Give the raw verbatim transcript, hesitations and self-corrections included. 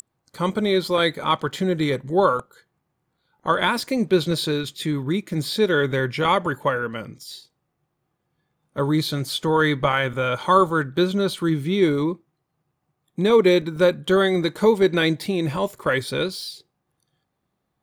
Companies like Opportunity at Work are asking businesses to reconsider their job requirements. A recent story by the Harvard Business Review noted that during the COVID nineteen health crisis,